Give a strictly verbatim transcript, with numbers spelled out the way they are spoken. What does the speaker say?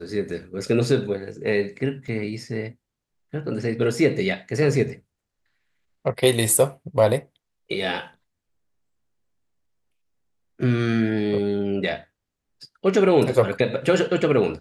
Siete. Es que no sé, pues, eh, creo que hice, creo que de seis, pero siete ya, que sean siete. Ok, listo, vale. Ya. Mm, ya. Ocho Te preguntas, para toca. que, ocho, ocho preguntas.